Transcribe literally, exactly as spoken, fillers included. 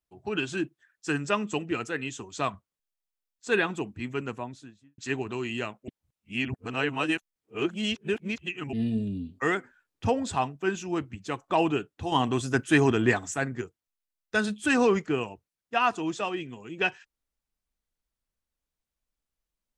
或者是整张总表在你手上，这两种评分的方式结果都一样。嗯，而通常分数会比较高的，通常都是在最后的两三个，但是最后一个哦，压轴效应哦，应该